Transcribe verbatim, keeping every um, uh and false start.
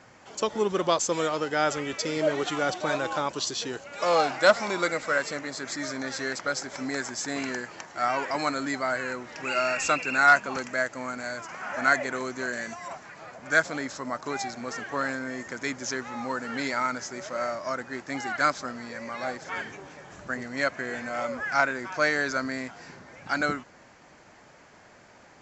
Talk a little bit about some of the other guys on your team and what you guys plan to accomplish this year. Oh, definitely looking for that championship season this year, especially for me as a senior. Uh, I, I want to leave out here with uh, something that I can look back on as when I get older, and definitely for my coaches, most importantly, because they deserve it more than me, honestly, for uh, all the great things they've done for me in my life and bringing me up here. And um, out of the players, I mean, I know